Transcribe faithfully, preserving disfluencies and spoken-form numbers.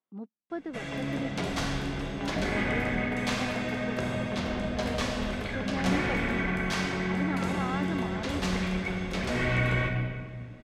മുപ്പത് വർഷത്തിന് ശേഷം അതിനാളാകെ മാറി.